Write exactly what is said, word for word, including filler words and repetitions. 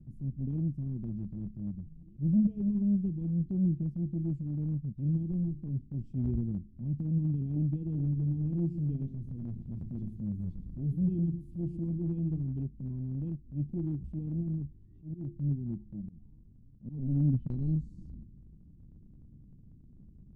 касаатындарын саны да жетип атабады. Бүгүнкү аймагыбызда бадминтон менен кәсиби түрдө шугулдануучу жыйырмадан астам спорт шебери бар. Майталмандар олимпиада жолдомалары ушундай айкасарда баштырышты. Осундай мыкты спортчуларды дайындаган биликтүү мамандар мектеп окуучуларына арнап шебер күнү өткөрдү. Бүгүнкү шарабыз